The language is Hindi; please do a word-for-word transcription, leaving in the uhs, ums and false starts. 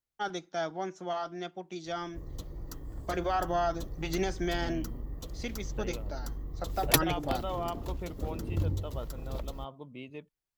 दिखता है, वंशवाद, नेपोटिज्म, परिवारवाद, बिजनेसमैन, सिर्फ इसको सही बात। दिखता है सत्ता वैसे पाने के आप बाद। बताओ आपको फिर कौन सी सत्ता पसंद है, मतलब आपको बीजेपी